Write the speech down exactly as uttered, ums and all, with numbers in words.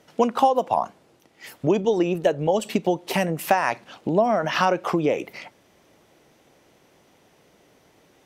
when called upon. We believe that most people can, in fact, learn how to create